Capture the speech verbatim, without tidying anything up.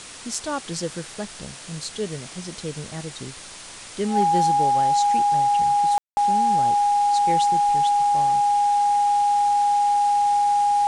He stopped as if reflecting, and stood in a hesitating attitude, dimly visible by a street lantern whose flickering light scarcely pierced the fog.